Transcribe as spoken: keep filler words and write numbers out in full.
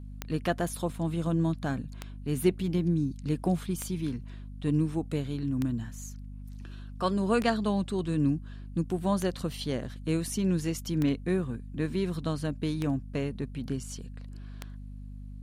les catastrophes environnementales, les épidémies, les conflits civils, de nouveaux périls nous menacent. Quand nous regardons autour de nous, nous pouvons être fiers et aussi nous estimer heureux de vivre dans un pays en paix depuis des siècles.